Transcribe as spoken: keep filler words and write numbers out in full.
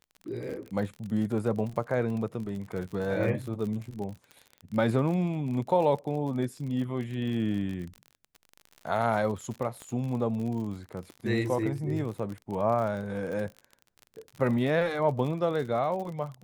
É... Mas, tipo, Beatles é bom pra caramba também, cara. É, é absurdamente bom. Mas eu não, não coloco nesse nível de... Ah, é o supra-sumo da música. Tipo, tem que colocar nesse nível, sabe? Tipo, ah, é... é... Pra mim é uma banda legal e marcou